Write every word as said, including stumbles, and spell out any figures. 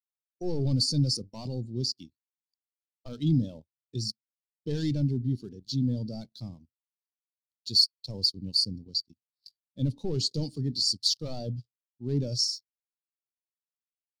or want to send us a bottle of whiskey, our email is buriedunderbuford at gmail dot com. Just tell us when you'll send the whiskey. And of course, don't forget to subscribe, rate us,